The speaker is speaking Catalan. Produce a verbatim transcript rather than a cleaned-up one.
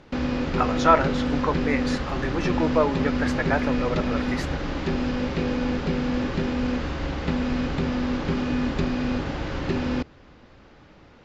Aleshores, un cop més, el dibuix ocupa un lloc destacat en l'obra de l'artista.